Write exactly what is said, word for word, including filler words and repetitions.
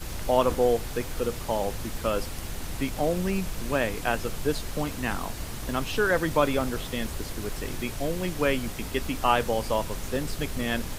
audible they could have called, because the only way, as of this point now, and I'm sure everybody understands this to a T, the only way you can get the eyeballs off of Vince McMahon